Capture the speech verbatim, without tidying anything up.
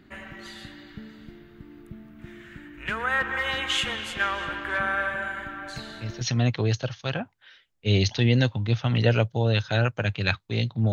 Esta semana que voy a estar fuera, eh, estoy viendo con qué familiar la puedo dejar para que las cuiden como